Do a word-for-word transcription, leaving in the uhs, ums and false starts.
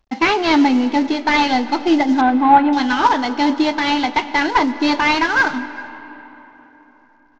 Khác nha, mình kêu chia tay là có khi giận hờn thôi, nhưng mà nó là, là kêu chia tay là chắc chắn là chia tay đó.